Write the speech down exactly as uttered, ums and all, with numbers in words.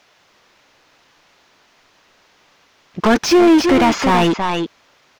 ご注意ください。